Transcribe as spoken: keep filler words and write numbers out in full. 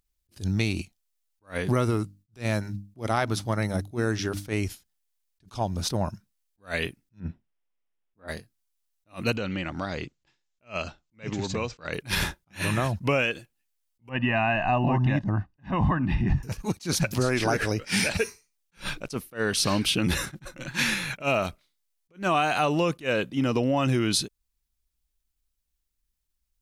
in me. Right. Rather than what I was wondering, like, where's your faith to calm the storm? Right. Mm. Right. Um, that doesn't mean I'm right. Uh, maybe we're both right. I don't know. But, but yeah, I, I look or at neither. or neither, which is That's very true. likely. That, that's a fair assumption. uh, but no, I, I look at, you know, the one who is